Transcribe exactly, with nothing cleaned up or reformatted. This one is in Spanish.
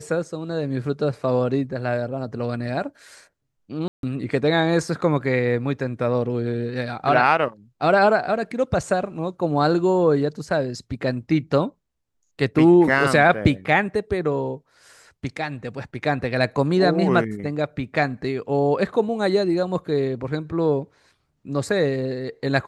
son una de mis frutas favoritas, la verdad, no te lo voy a negar. Mm, y que tengan eso es como que muy tentador, güey. Eh, Ahora, Claro. ahora, ahora, ahora quiero pasar, ¿no? Como algo, ya tú sabes, picantito, que tú, o sea, Picante. picante, pero picante, pues picante, que la comida misma Uy. tenga picante. O es común allá, digamos que, por ejemplo, no sé, en las